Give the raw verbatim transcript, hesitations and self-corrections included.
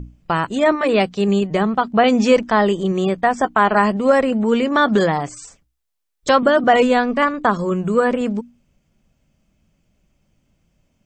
Pak, ia meyakini dampak banjir kali ini tak separah dua ribu lima belas. Coba bayangkan tahun dua ribu